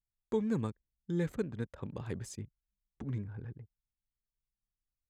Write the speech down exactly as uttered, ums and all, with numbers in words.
ꯄꯨꯝꯅꯃꯛ ꯂꯦꯞꯍꯟꯗꯨꯅ ꯊꯝꯕ ꯍꯥꯏꯕꯁꯤ ꯄꯨꯛꯅꯤꯡ ꯍꯟꯍꯜꯂꯤ꯫